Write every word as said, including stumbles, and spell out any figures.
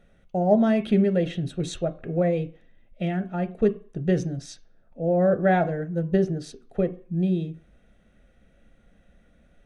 All my accumulations were swept away, and I quit the business, or rather, the business quit me.